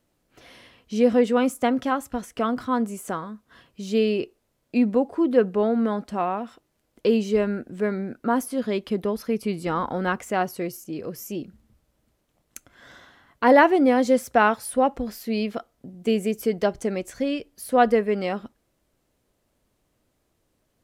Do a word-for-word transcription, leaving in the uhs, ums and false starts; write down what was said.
J'ai rejoint STEMcast parce qu'en grandissant, j'ai eu beaucoup de bons mentors et je veux m'assurer que d'autres étudiants ont accès à ceux-ci aussi. À l'avenir, j'espère soit poursuivre des études d'optométrie, soit devenir